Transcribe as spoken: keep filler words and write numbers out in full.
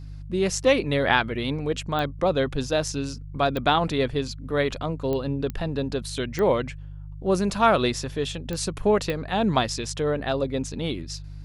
The estate near Aberdeen, which my brother possesses by the bounty of his great-uncle independent of Sir George, was entirely sufficient to support him and my sister in elegance and ease.